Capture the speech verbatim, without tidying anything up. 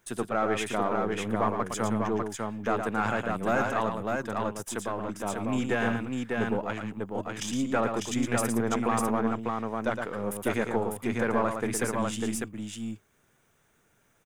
se to právě škáluje, že oni vám pak třeba můžou dát ten náhradní let, ale let, ale třeba odlítá jiný den, nebo až nebo až dřív, daleko dřív, než jste měli naplánovaný, tak v těch jako v těch intervalech, který se blíží,